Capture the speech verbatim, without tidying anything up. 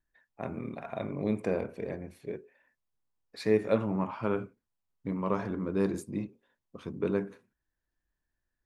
عن عن وأنت في يعني في شايف أنهي مرحلة من مراحل المدارس دي، واخد بالك؟